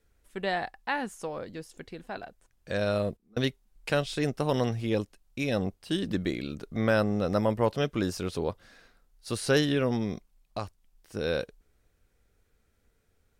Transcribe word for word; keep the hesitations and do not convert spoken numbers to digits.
För det är så just för tillfället. Eh, vi kanske inte har någon helt entydig bild, men när man pratar med poliser och så så säger de att eh,